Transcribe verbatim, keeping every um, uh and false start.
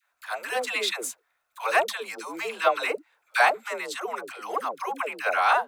Congratulations. Collateral எதுவுமே இல்லாமலே bank manager உனக்கு லோன் அப்ரூவ் பண்ணிட்டாரா?